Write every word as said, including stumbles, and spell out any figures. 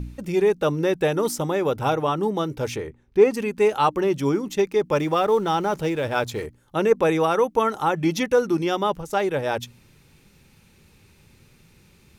ધીરે ધીરે તમને તેનો સમય વધારવાનું મન થશે. તે જ રીતે આપણે જોયું છે કે પરિવારો નાના થઈ રહ્યા છે અને પરિવારો પણ આ ડિજિટલ દુનિયામાં ફસાઈ રહ્યા છે.